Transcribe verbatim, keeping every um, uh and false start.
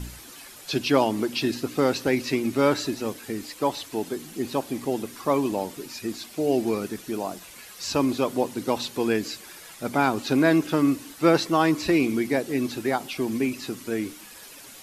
to John, which is the first eighteen verses of his gospel, but it's often called the prologue. It's his foreword, if you like, sums up what the gospel is about. And then from verse nineteen, we get into the actual meat of the